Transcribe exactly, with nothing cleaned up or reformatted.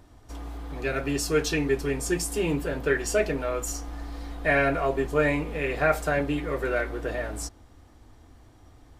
I'm going to be switching between sixteenth and thirty-second notes, and I'll be playing a half-time beat over that with the hands.